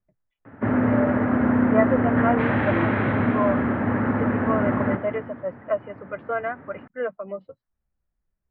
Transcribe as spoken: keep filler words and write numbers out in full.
le hace enojar este tipo, este tipo de comentarios hacia, hacia su persona, por ejemplo, los famosos.